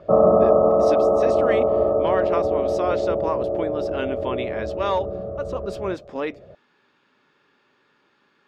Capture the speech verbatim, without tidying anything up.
The Simpsons history, Marge Hospital massage subplot was pointless and unfunny as well. Let's hope this one is played